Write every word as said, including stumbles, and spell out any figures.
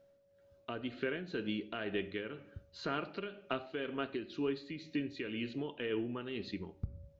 A differenza di Heidegger, Sartre afferma che il suo esistenzialismo è umanesimo.